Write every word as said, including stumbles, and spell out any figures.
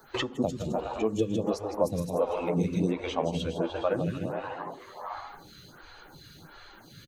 চুপ থাকবেন না, জোর জবরদস্তি কথা বললে নিজেকে সমস্যায় ফেলতে পারেন।